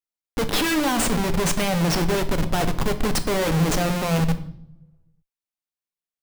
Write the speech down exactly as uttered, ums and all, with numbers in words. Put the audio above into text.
The curiosity of this man was awakened by the culprit's bearing his own name.